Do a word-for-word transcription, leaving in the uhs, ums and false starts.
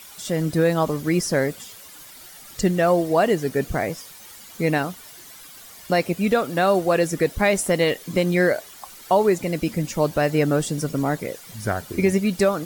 and doing all the research to know what is a good price, you know? Like, if you don't know what is a good price, then it then you're always going to be controlled by the emotions of the market. Exactly. Because if you don't